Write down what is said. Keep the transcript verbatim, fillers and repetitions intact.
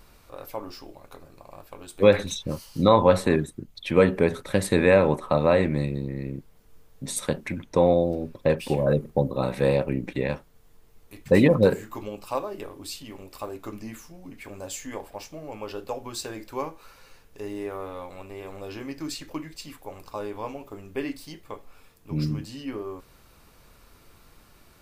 à faire le show, hein, quand même, hein, à faire le Ouais, c'est spectacle. sûr. Non, en vrai, c'est, c'est- tu vois, il peut être très sévère au travail, mais il serait tout le temps prêt Et puis, pour aller prendre un verre, une bière. et puis D'ailleurs, t'as euh, vu comment on travaille, hein, aussi, on travaille comme des fous, et puis on assure, franchement, moi j'adore bosser avec toi, et euh, on est, on n'a jamais été aussi productif, quoi. On travaille vraiment comme une belle équipe, donc je me hmm, dis, euh,